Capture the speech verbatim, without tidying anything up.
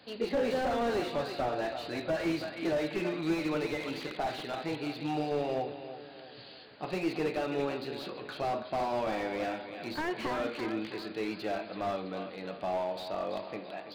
He's very stylish, my son, actually, but he's, you know, he didn't really want to get into fashion. I think he's more, I think he's going to go more into the sort of club bar area. He's okay. working as a D J at the moment in a bar, so I think that's